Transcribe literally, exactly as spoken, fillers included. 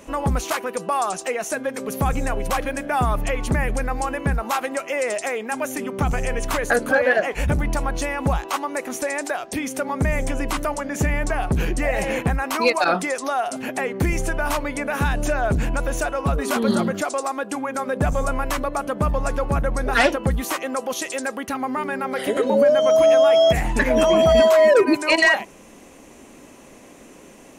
No, I'ma strike like a boss. Ayy, I said that it was foggy, now he's wiping it off. Age man, when I'm on it, man, I'm live in your ear. Ayy, now I see you proper and it's crystal clear. Ayy, every time I jam, what? I'ma make him stand up. Peace to my man, cause he be throwing his hand up. Yeah, and I knew yeah. I would get love. Ayy, peace to the homie in the hot tub. Nothing subtle, all these rappers mm. are in trouble. I'ma do it on the double, and my name about to bubble like the water in the hot tub. Where you sitting, no bullshitting. Every time I'm rhyming, I'ma keep it moving, never quitting like that. I'm about to bring it in a new way.